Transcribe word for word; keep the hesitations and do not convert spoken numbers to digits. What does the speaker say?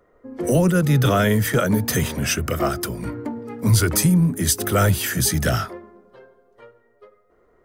oder die drei für eine technische Beratung. Unser Team ist gleich für Sie da.